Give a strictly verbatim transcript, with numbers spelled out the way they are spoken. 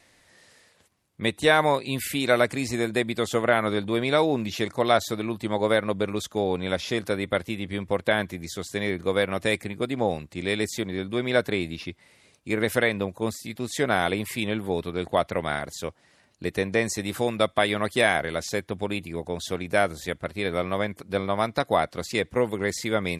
Mettiamo in fila la crisi del debito sovrano del duemilaundici e il collasso dell'ultimo governo Berlusconi, la scelta dei partiti più importanti di sostenere il governo tecnico di Monti, le elezioni del duemilatredici, il referendum costituzionale e infine il voto del quattro marzo. Le tendenze di fondo appaiono chiare, l'assetto politico consolidatosi a partire dal novantaquattro si è progressivamente